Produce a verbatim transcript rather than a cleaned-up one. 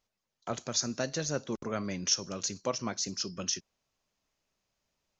Els percentatges d'atorgament sobre els imports màxims subvencionats